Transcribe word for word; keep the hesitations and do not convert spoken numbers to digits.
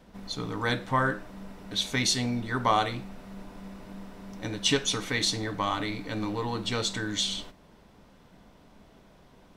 So the red part is facing your body, and the chips are facing your body, and the little adjusters